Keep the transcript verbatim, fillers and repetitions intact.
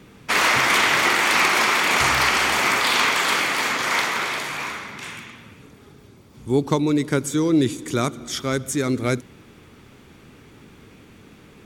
Wo Kommunikation nicht klappt, schreibt sie am dreizehnten